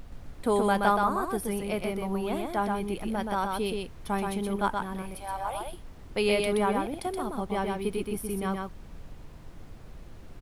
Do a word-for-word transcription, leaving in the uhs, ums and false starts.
ထိုမှတောင်မှသစိဧည့်သည်မဝင်ရန်တာမြင့်သည့်အမှတ်သားဖြင့်ဒရိုင်ဂျင်တို့ကနားလည်ကြပါသည်ပရဲထိုးရာတွင်ထက်မှဖော်ပြပြီးဖြစ်သည့်ပစ္စည်းများ